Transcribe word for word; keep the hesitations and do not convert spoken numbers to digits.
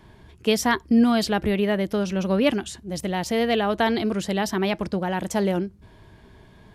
que esa no es la prioridad de todos los gobiernos. Desde la sede de la OTAN en Bruselas, Amaia Portugal, Arratsaldeon.